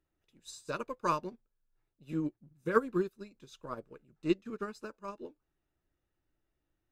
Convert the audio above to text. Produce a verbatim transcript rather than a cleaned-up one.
You set up a problem, you very briefly describe what you did to address that problem,